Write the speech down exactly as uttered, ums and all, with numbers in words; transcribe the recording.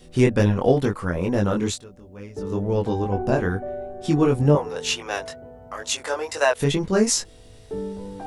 he had been an older Crane and understood the ways of the world a little better, he would have known that she meant, "Aren't you coming to that fishing place?"